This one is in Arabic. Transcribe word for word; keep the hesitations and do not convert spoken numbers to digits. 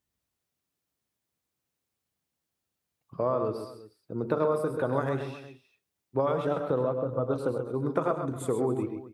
خالص. المنتخب اصلا كان وحش، بوحش اكتر واكتر، فبيخسر المنتخب السعودي.